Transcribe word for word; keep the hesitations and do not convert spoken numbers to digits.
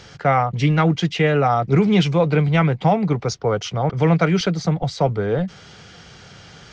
Dzień Nauczyciela. Również wyodrębniamy tą grupę społeczną. Wolontariusze to są osoby,